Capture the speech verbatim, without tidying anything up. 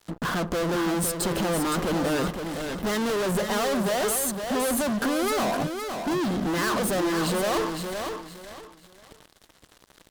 her bullies To Kill a Mockingbird. Then there was Elvis, who was a girl. Hmm, that was unusual.